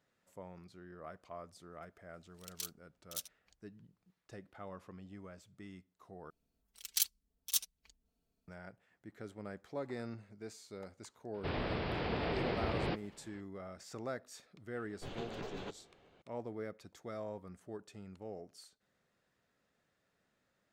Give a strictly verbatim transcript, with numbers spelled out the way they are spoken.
phones or your iPods or iPads or whatever that uh, that take power from a U S B cord. That because when I plug in this uh, this cord, it allows me to uh, select various voltages all the way up to twelve and fourteen volts.